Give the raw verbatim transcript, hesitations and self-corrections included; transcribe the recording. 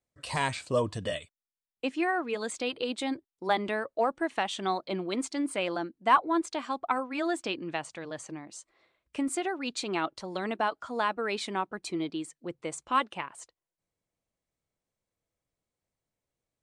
cash flow today. If you're a real estate agent, lender, or professional in Winston-Salem that wants to help our real estate investor listeners, consider reaching out to learn about collaboration opportunities with this podcast.